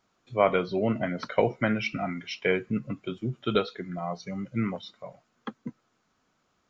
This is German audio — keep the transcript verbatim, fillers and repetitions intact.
Goetz war der Sohn eines kaufmännischen Angestellten und besuchte das Gymnasium in Moskau.